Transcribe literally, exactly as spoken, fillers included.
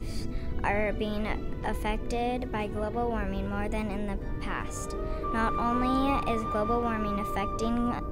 are being affected by global warming more than in the past. Not only is global warming affecting